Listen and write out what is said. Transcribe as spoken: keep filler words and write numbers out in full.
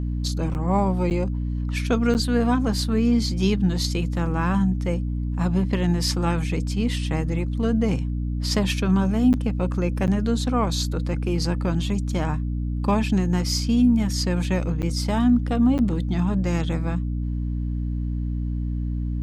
здоровою, щоб розвивала свої здібності й таланти, аби принесла в житті щедрі плоди. Все, що маленьке, покликане до зросту, такий закон життя. Кожне насіння – це вже обіцянка майбутнього дерева.